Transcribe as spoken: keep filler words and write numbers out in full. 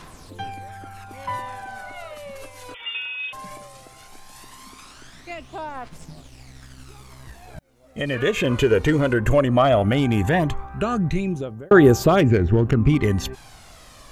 Get pops. In addition to the two hundred twenty mile main event, dog teams of various sizes will compete in